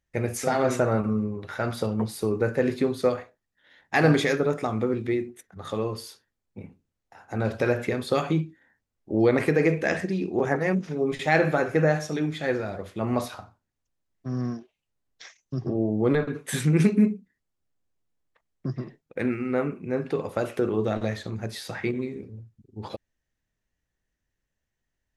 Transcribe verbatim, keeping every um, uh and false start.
كانت الساعة صحيح. مثلا خمسة ونص، وده تالت يوم صاحي. أنا مش قادر أطلع من باب البيت، أنا خلاص يعني. أنا تلات أيام صاحي، وأنا كده جبت آخري وهنام، ومش عارف بعد كده هيحصل إيه، ومش عايز أعرف لما أصحى. مم. ونمت. نم- نمت وقفلت الأوضة عليا عشان محدش يصحيني.